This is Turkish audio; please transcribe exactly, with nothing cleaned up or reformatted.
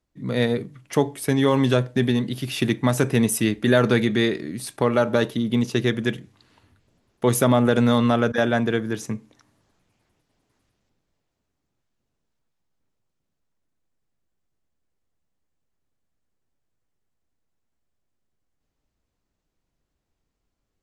E, çok seni yormayacak, ne bileyim, iki kişilik masa tenisi, bilardo gibi sporlar belki ilgini çekebilir. Boş zamanlarını onlarla değerlendirebilirsin.